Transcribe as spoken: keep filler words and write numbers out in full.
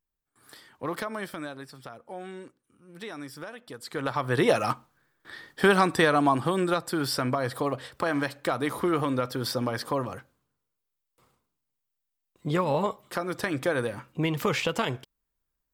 Och då kan man ju fundera liksom så här, om reningsverket skulle haverera, hur hanterar man hundratusen bajskorvar på en vecka? Det är sjuhundratusen bajskorvar. Ja. Kan du tänka dig det? Min första tanke